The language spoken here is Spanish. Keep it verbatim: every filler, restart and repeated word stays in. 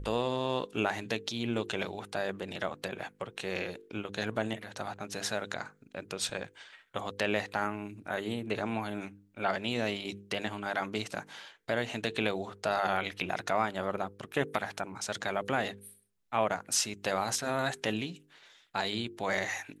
todo la gente aquí lo que le gusta es venir a hoteles, porque lo que es el balneario está bastante cerca. Entonces, los hoteles están allí, digamos, en la avenida y tienes una gran vista. Pero hay gente que le gusta alquilar cabaña, ¿verdad? ¿Por qué? Para estar más cerca de la playa. Ahora, si te vas a Estelí, ahí pues